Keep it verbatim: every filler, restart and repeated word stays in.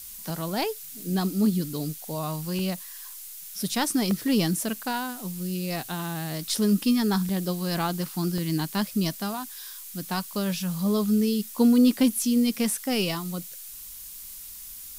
та ролей, на мою думку. Ви сучасна інфлюєнсерка, ви е, членкиня наглядової ради фонду Ріната Ахметова, ви також головний комунікаційник ес ка ем. От